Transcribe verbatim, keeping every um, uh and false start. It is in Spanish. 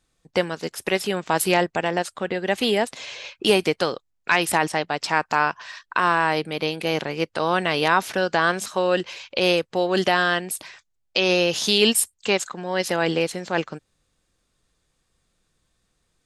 temas de expresión facial para las coreografías y hay de todo. Hay salsa, hay bachata, hay merengue, hay reggaetón, hay afro, dancehall, eh, pole dance, eh, heels, que es como ese baile sensual con